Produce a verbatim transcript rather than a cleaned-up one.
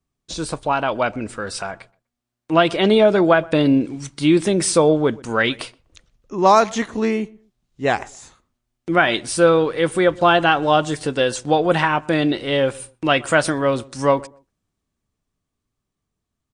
It's just a flat-out weapon for a sec. Like any other weapon, do you think Soul would break? Logically, yes. Right, so if we apply that logic to this, what would happen if, like, Crescent Rose broke